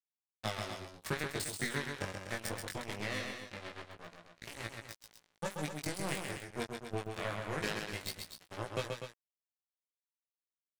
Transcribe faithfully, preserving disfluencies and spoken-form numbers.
Um, critical spirit, and for tuning in. What we doing with, with, with our word?